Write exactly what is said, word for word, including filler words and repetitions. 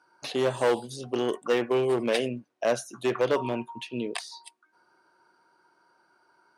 It is unclear how visible they will remain as the development continues.